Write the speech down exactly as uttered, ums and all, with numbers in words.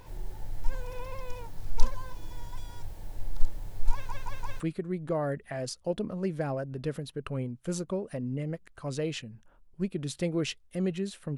We could regard as ultimately valid the difference between physical and mnemic causation. We could distinguish images from